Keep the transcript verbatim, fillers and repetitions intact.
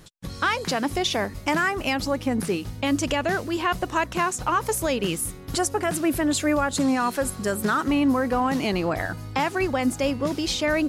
I'm Jenna Fisher. And I'm Angela Kinsey. And together we have the podcast Office Ladies. Just because we finished rewatching The Office does not mean we're going anywhere. Every Wednesday, we'll be sharing